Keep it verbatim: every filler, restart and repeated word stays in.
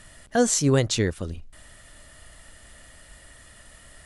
Elsie went cheerfully.